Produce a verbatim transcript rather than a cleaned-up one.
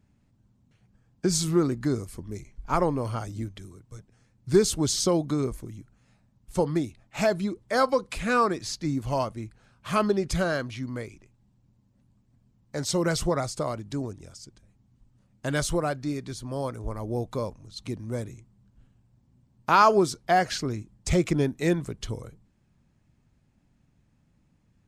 This is really good for me. I don't know how you do it, but this was so good for you. For me, have you ever counted, Steve Harvey, how many times you made it? And so that's what I started doing yesterday. And that's what I did this morning when I woke up and was getting ready. I was actually taking an inventory